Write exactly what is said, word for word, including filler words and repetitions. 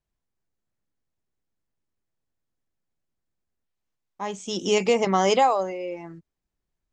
Ay, sí, ¿y de qué es de madera o de...?